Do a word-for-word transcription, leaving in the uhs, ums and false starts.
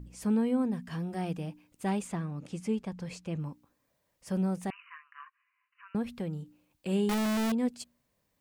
そのような考えで財産を築いたとしても、その財産がその人に永遠の命、